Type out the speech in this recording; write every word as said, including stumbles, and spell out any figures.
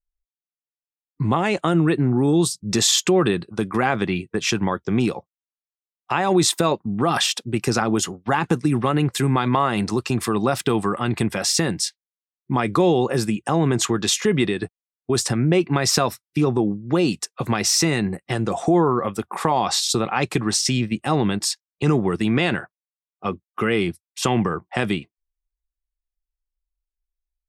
My unwritten rules distorted the gravity that should mark the meal. I always felt rushed because I was rapidly running through my mind looking for leftover unconfessed sins. My goal, as the elements were distributed, was to make myself feel the weight of my sin and the horror of the cross so that I could receive the elements in a worthy manner. A grave, somber, heavy.